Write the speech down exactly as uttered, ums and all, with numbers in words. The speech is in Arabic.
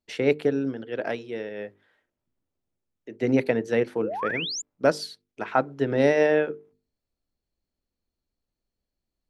مشاكل، من غير أي الدنيا كانت زي الفل، فاهم؟ بس لحد ما